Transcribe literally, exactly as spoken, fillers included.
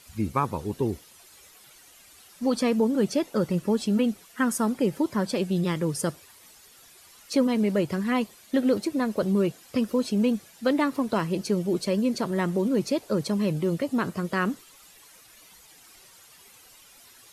vì va vào ô tô. Vụ cháy bốn người chết ở thành phố Hồ Chí Minh, hàng xóm kể phút tháo chạy vì nhà đổ sập. Chiều ngày mười bảy tháng hai, lực lượng chức năng quận mười, thành phố Hồ Chí Minh vẫn đang phong tỏa hiện trường vụ cháy nghiêm trọng làm bốn người chết ở trong hẻm đường Cách mạng tháng tám.